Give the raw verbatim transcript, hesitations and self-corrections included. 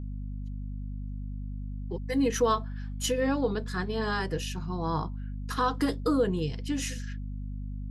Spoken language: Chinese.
我跟你说，其实我们谈恋爱的时候啊，他更恶劣，就是